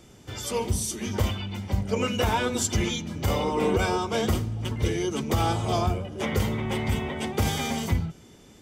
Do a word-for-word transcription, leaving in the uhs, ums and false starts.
So sweet, coming down the street and all around me, into my heart.